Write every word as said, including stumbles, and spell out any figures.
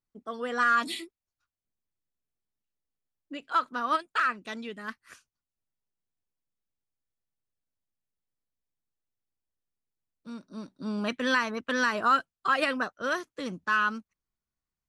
ตรงเวลานึกออกมาว่ามันต่างกันอยู่นะอืมอืมอืมไม่เป็นไรไม่เป็นไรอ้ออ้อยังแบบเออตื่นตาม